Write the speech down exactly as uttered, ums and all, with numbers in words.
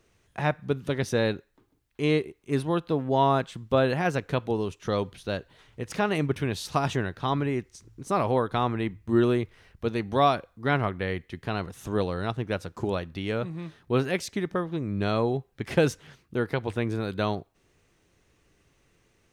But like I said, it is worth the watch, but it has a couple of those tropes that it's kind of in between a slasher and a comedy. It's it's not a horror comedy, really, but they brought Groundhog Day to kind of a thriller, and I think that's a cool idea. Mm-hmm. Was it executed perfectly? No, because there are a couple of things in it that don't